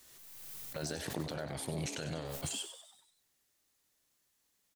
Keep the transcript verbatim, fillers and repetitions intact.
ازاي في كله طالع مخنوق مش طايق نفسه.